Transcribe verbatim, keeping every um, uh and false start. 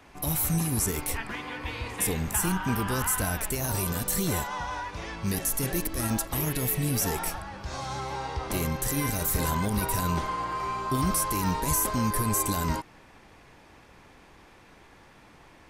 Off Music zum zehnten Geburtstag der Arena Trier mit der Big Band Art of Music, den Trierer Philharmonikern und den besten Künstlern